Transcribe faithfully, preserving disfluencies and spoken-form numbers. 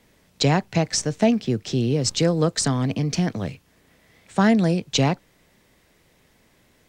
Jack pecks the thank you key as Jill looks on intently. Finally, Jack